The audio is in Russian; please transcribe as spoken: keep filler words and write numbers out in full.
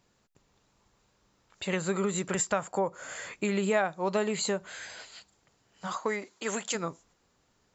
перезагрузи приставку или я удали все нахуй и выкину